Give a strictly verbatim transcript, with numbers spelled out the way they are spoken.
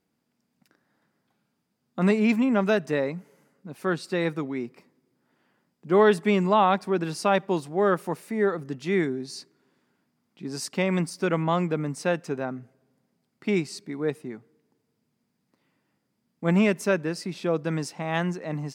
On the evening of that day, the first day of the week, the doors being locked where the disciples were for fear of the Jews, Jesus came and stood among them and said to them, "Peace be with you." When he had said this, he showed them his hands and his